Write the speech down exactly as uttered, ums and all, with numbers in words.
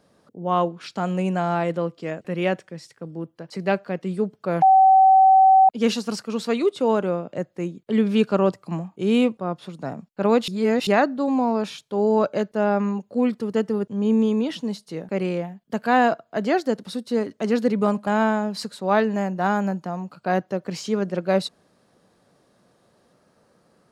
Вау, штаны на айдолке. Это редкость как будто. Всегда какая-то юбка. Я сейчас расскажу свою теорию этой любви к короткому и пообсуждаем. Короче, я, я думала, что это культ вот этой вот мимимишности скорее. Такая одежда — это, по сути, одежда ребенка. Она сексуальная, да, она там какая-то красивая, дорогая.